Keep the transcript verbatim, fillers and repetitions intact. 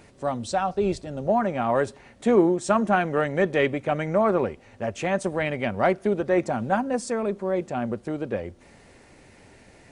from southeast in the morning hours to sometime during midday becoming northerly. That chance of rain again right through the daytime, not necessarily parade time, but through the day.